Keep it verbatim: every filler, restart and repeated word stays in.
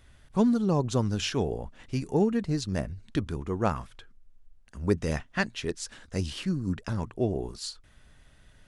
From the logs on the shore he ordered his men to build a raft, and with their hatchets they hewed out oars.